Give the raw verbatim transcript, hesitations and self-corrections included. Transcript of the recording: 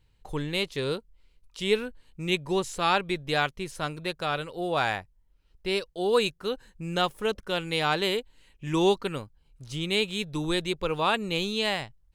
खु'ल्लने च चिर निग्गोसार विद्यार्थी संघ दे कारण होआ ऐ ते ओह् इक नफरत करने आह्‌ले लोक न जि'नें गी दुएं दी परवाह् नेईं ऐ।